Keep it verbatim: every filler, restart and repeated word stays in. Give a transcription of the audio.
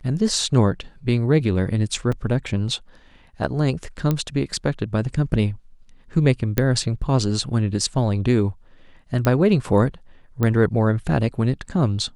and this snort, being regular in its reproductions, at length comes to be expected by the company, who make embarrassing pauses when it is falling due, and by waiting for it, render it more emphatic when it comes.